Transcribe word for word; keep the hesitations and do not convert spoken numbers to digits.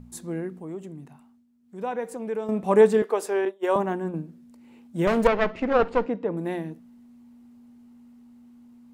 모습을 보여줍니다. 유다 백성들은 버려질 것을 예언하는 예언자가 필요 없었기 때문에